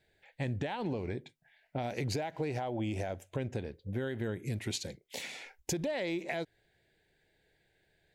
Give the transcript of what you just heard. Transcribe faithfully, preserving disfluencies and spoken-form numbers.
and download it uh, exactly how we have printed it. Very, very interesting. Today, as